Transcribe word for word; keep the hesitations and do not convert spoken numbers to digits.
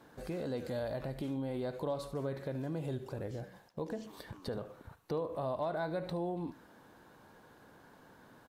के like attacking में या क्रॉस प्रोवाइड करने में हेल्प करेगा। ओके चलो, तो और अगर तो